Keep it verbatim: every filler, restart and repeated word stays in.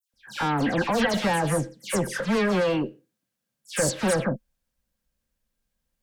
Um, and all that jazz is, is clearly the source of